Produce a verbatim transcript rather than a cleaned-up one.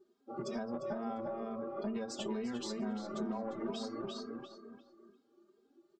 It has, uh, I guess, two layers, uh, two layers.